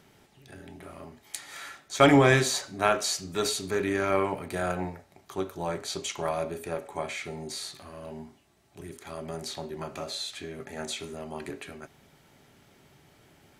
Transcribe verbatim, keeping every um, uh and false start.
And um, so anyways, that's this video. Again, click like, subscribe if you have questions. Um, leave comments. I'll do my best to answer them. I'll get to them.